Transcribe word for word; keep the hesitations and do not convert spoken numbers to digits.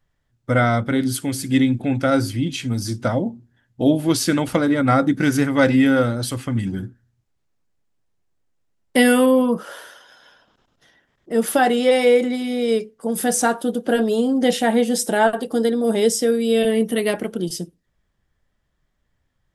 para para eles conseguirem contar as vítimas e tal? Ou você não falaria nada e preservaria a sua família? Eu, eu faria ele confessar tudo pra mim, deixar registrado e quando ele morresse eu ia entregar pra polícia.